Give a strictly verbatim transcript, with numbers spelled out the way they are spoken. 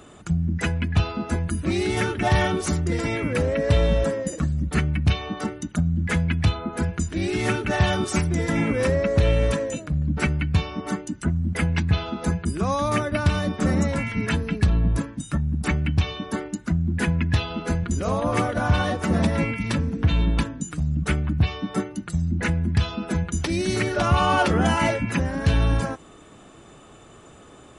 Feel them spirit. Feel them spirit. Lord, I thank you. Lord, I thank you. Feel all right now.